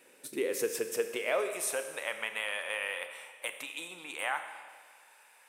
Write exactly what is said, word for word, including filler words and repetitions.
Det, altså, så, så det er jo ikke sådan, at, man er, at det egentlig er